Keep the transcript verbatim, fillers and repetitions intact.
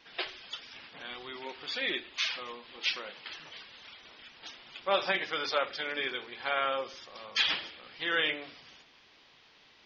And we will proceed. So let's pray. Father, thank you for this opportunity that we have of hearing